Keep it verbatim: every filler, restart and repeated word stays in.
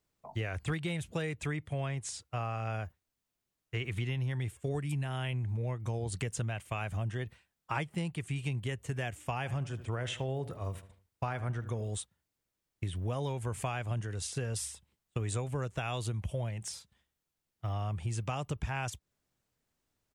Yeah, three games played, three points. Uh, if you didn't hear me, forty-nine more goals gets him at five hundred. I think if he can get to that five hundred threshold of five hundred goals, he's well over five hundred assists, so he's over one thousand points. Um, he's about to pass